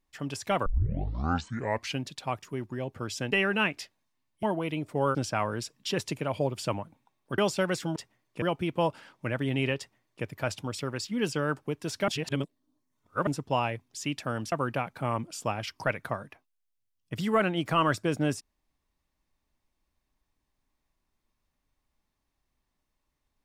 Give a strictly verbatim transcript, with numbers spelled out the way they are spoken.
from Discover. There's the option to talk to a real person day or night, or waiting for business hours just to get a hold of someone. Real service from real people whenever you need it. Get the customer service you deserve with Discover. Urban Supply. See terms discover.com slash credit card. If you run an e-commerce business,